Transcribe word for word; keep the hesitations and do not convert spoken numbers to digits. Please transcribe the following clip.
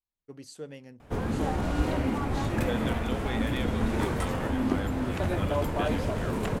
You'll be swimming and. Then there's no way any of those people are in my opinion.